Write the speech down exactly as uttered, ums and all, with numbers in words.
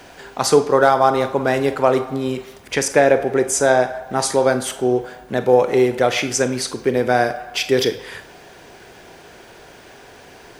a jsou prodávány jako méně kvalitní v České republice, na Slovensku nebo i v dalších zemích skupiny V čtyři.